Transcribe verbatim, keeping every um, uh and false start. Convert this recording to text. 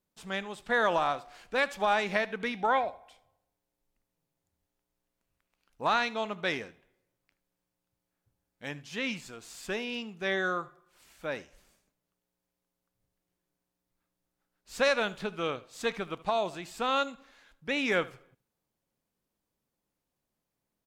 This man was paralyzed. That's why he had to be brought. Lying on a bed. And Jesus, seeing their faith, said unto the sick of the palsy, Son, be of